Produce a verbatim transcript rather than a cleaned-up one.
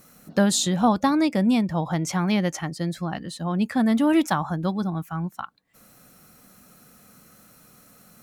的时候，当那个念头很强烈的产生出来的时候，你可能就会去找很多不同的方法。